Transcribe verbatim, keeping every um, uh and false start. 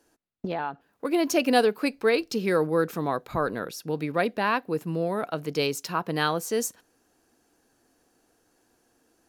Yeah. We're going to take another quick break to hear a word from our partners. We'll be right back with more of the day's top analysis